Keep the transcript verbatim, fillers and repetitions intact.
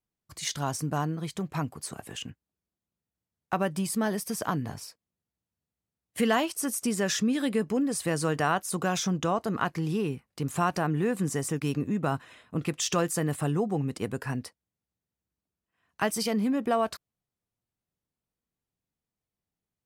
die Straßenbahn Richtung Pankow zu erwischen. Aber diesmal ist es anders. Vielleicht sitzt dieser schmierige Bundeswehrsoldat sogar schon dort im Atelier, dem Vater am Löwensessel gegenüber, und gibt stolz seine Verlobung mit ihr bekannt. Als sich ein himmelblauer